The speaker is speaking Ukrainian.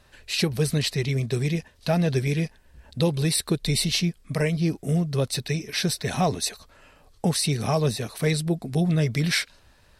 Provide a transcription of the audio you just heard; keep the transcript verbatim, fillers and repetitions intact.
щоб визначити рівень довіри та недовіри до близько тисячі брендів у двадцяти шести галузях. У всіх галузях Facebook був найбільш